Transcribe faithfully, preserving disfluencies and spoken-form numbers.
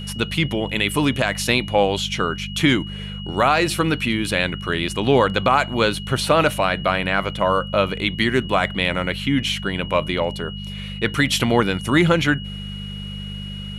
the people in a fully packed Saint Paul's Church to rise from the pews and praise the Lord. The bot was personified by an avatar of a bearded black man on a huge screen above the altar. It preached to more than three hundred